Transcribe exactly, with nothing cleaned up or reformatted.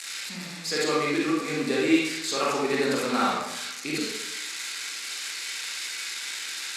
Saya cuma mimpi dulu ingin menjadi seorang komedian yang terkenal. Itu